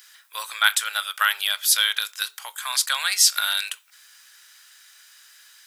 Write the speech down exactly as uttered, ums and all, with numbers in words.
Welcome back to another brand new episode of the podcast, guys, and